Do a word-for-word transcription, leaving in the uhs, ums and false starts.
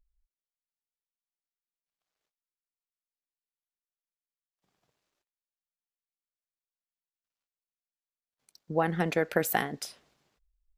one hundred percent.